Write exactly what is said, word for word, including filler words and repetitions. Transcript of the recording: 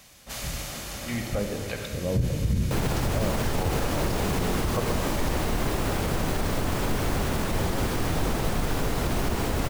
nüüd väidetakse lausa